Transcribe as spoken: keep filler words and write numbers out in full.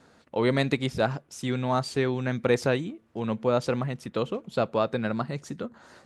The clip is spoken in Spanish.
Obviamente quizás si uno hace una empresa ahí, uno pueda ser más exitoso, o sea, pueda tener más éxito,